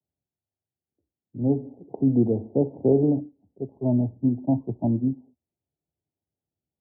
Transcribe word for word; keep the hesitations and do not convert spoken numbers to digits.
neuf rue de la Chasserelle, quatre-vingt-neuf mille cent soixante-dix